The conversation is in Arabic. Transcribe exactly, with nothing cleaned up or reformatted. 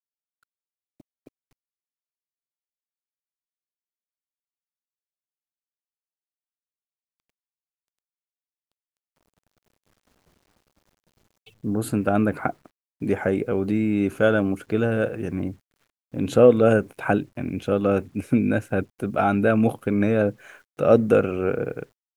بص انت عندك حق، دي حقيقة ودي فعلا مشكلة يعني. ان شاء الله هتتحل، يعني ان شاء الله الناس هتبقى عندها مخ ان هي تقدر